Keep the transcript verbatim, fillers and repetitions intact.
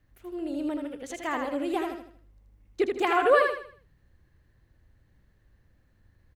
พรุ่งนี้มันมันหยุดราชการแล้วหรือยังหยุดยาวด้วย